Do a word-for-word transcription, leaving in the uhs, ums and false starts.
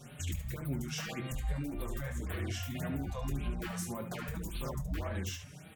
Кому решили, кому-то в кайф пришли, кому-то лыжи на асфальте, кому-то в валишь.